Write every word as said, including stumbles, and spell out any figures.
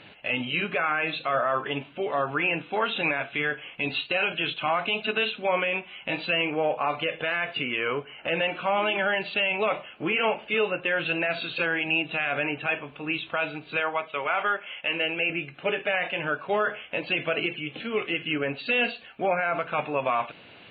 And you guys are, are, infor are reinforcing that fear instead of just talking to this woman and saying, well, I'll get back to you, and then calling her and saying, look, we don't feel that there's a necessary need to have any type of police presence there whatsoever, and then maybe put it back in her court and say, but if you, to if you insist, we'll have a couple of officers.